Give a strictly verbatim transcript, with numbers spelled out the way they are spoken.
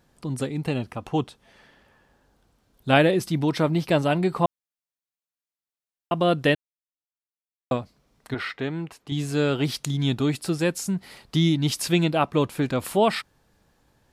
unser Internet kaputt. Leider ist die Botschaft nicht ganz angekommen, aber dennoch gestimmt, diese Richtlinie durchzusetzen, die nicht zwingend Uploadfilter vorschreibt,